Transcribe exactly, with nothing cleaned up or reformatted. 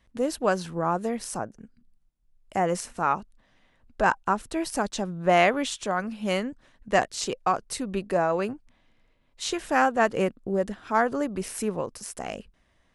This was rather sudden, Alice thought, but after such a very strong hint that she ought to be going, she felt that it would hardly be civil to stay.